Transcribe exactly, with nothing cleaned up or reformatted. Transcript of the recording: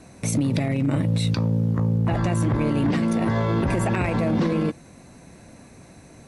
me very much. That doesn't really matter, because I don't really